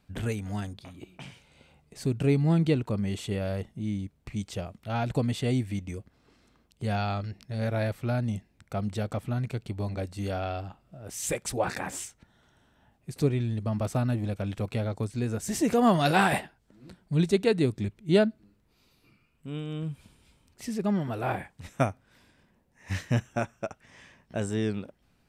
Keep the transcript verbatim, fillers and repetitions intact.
Dre Mwangi. So Dre Mwangi alikuwa ameshare hii picha, ah, alikuwa ameshare hii video ya uh, raya fulani kamjaka fulani kakibonga juu ya uh, sex workers. Story ilinibamba sana vile kalitokea kakosileza sisi kama malaya. Mlichekia je clip Ian? Mm. Sisi kama malaya. As in